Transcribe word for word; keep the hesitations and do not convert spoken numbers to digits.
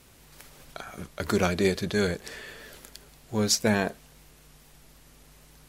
a good idea to do it, was that